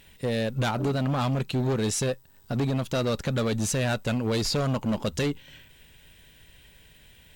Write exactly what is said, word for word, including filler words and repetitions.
dhacdadan ma markii ugu horeysay adiga naftaada aad ka dhawaajisay haatan way soo noqnoqotay